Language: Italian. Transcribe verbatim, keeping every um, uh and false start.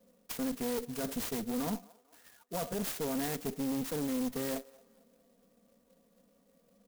persone che già ti seguono o a persone che tendenzialmente